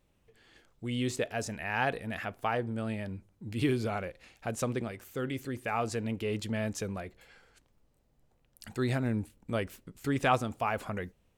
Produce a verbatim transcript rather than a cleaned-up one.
We used it as an ad and it had five million views on it. Had something like thirty-three thousand engagements and like three hundred, like three thousand five hundred